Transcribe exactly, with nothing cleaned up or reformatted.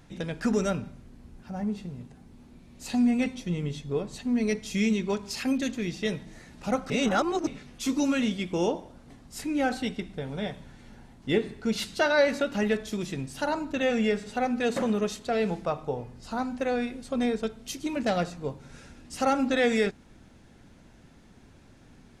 그다음에 그분은 하나님이십니다. 생명의 주님이시고 생명의 주인이고 창조주이신 바로 그 죽음을 이기고 승리할 수 있기 때문에 그 십자가에서 달려 죽으신, 사람들에 의해서 사람들의 손으로 십자가에 못 박고 사람들의 손에 의해서 죽임을 당하시고 사람들에 의해